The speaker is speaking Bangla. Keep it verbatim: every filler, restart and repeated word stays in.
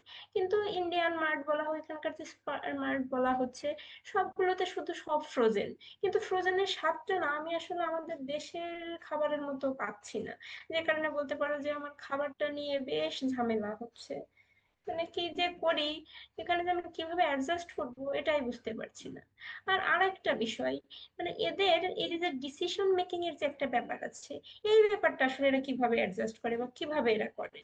কিন্তু ইন্ডিয়ান মার্ট বলা হয়, এখানকার যে মার্ট বলা হচ্ছে, সবগুলোতে শুধু সব ফ্রোজেন, কিন্তু ফ্রোজেনের স্বাদটা না আমি আসলে আমাদের দেশের খাবারের মতো পাচ্ছি না, যে কারণে বলতে পারো যে আমার খাবারটা নিয়ে বেশ ঝামেলা হচ্ছে। মানে কি যে করি এখানে, যে আমি কিভাবে অ্যাডজাস্ট করবো এটাই বুঝতে পারছি না। আর আরেকটা বিষয়, মানে এদের এই যে ডিসিশন মেকিং এর যে একটা ব্যাপার আছে, এই ব্যাপারটা আসলে এরা কিভাবে অ্যাডজাস্ট করে বা কিভাবে এরা করে।